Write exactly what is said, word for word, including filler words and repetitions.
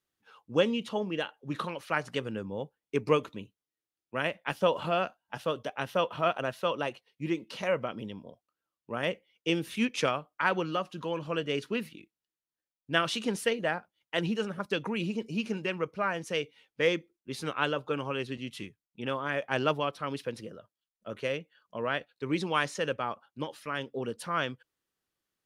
When you told me that we can't fly together no more, it broke me, right? I felt hurt. I felt that I felt hurt, and I felt like you didn't care about me anymore, right? In future, I would love to go on holidays with you. Now she can say that, and he doesn't have to agree. He can he can then reply and say, babe, listen, I love going on holidays with you too. You know, I, I love our time we spend together. Okay. All right. The reason why I said about not flying all the time